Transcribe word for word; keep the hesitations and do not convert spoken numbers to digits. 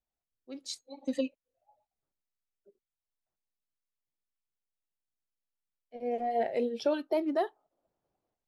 وأنتِ اشتغلتِ فين؟ آه الشغل التاني ده